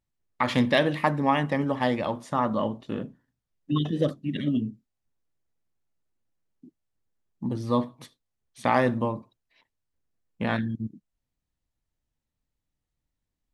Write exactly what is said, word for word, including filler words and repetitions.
عشان تقابل حد معين تعمل له حاجة أو تساعده أو ت... في قصص كتير أوي. بالظبط. ساعات برضه يعني.